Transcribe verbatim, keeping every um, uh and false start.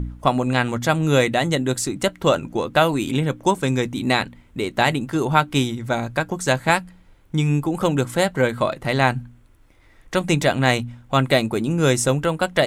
Khoảng một nghìn một trăm người đã nhận được sự chấp thuận của Cao ủy Liên Hợp Quốc về người tị nạn để tái định cư ở Hoa Kỳ và các quốc gia khác, nhưng cũng không được phép rời khỏi Thái Lan. Trong tình trạng này, hoàn cảnh của những người sống trong các trại